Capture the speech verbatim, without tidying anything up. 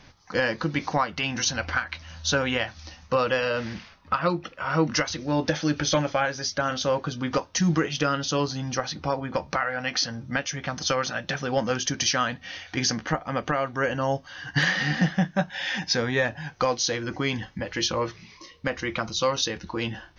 uh, could be quite dangerous in a pack. So yeah, but um, I hope I hope Jurassic World definitely personifies this dinosaur, because we've got two British dinosaurs in Jurassic Park. We've got Baryonyx and Metriacanthosaurus, and I definitely want those two to shine, because I'm a, pr I'm a proud Brit and all. So yeah, God save the Queen. Metrisaurus, Metriacanthosaurus save the Queen.